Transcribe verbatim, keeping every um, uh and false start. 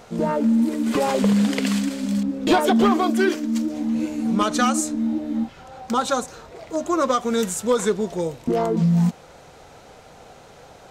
Qu'est-ce que vous dire? Machas? Machas, pourquoi ne pas qu'on est disposé pour quoi?